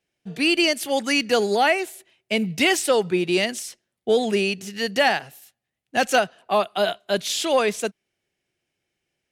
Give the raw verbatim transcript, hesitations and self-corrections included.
Obedience will lead to life, and disobedience will lead to death. That's a, a, a choice that